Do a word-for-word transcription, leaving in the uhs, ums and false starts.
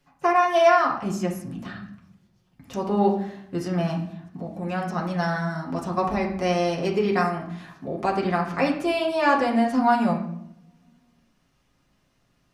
사랑해요 해주셨습니다. 저도 요즘에 뭐 공연 전이나 뭐 작업할 때 애들이랑 뭐 오빠들이랑 파이팅 해야 되는 상황이